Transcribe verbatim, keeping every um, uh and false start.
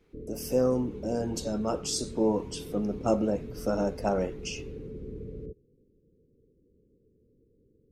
The film earned her much support from the public for her courage.